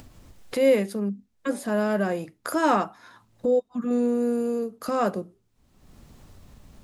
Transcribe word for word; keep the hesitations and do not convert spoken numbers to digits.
で、その、まず皿洗いか、ホールカード